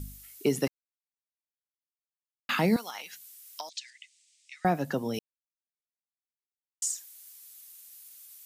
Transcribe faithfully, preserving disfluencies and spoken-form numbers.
is the entire life altered irrevocably.